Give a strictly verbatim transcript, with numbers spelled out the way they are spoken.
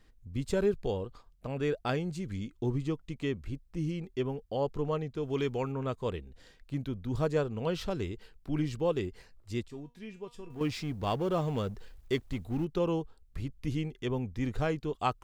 বিচারের পর, তাঁদের আইনজীবী অভিযোগটিকে ভিত্তিহীন এবং অপ্রমাণিত বলে বর্ণনা করেন, কিন্তু দুহাজার নয় সালে পুলিশ বলে যে চৌত্রিশ বছর বয়সী বাবর আহমদ একটি গুরুতর, ভিত্তিহীন এবং দীর্ঘায়িত আক্রমণ